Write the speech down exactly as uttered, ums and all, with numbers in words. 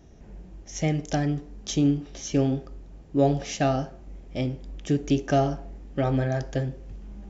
SAM Tan Chin Siong Wang Sha and Juthika Ramanathan